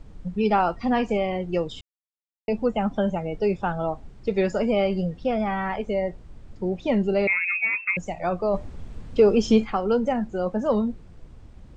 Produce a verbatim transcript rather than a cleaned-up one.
遇到看到一些有趣，会互相分享给对方咯。就比如说一些影片呀、一些图片之类的分享，然后过后就一起讨论这样子哦。可是我们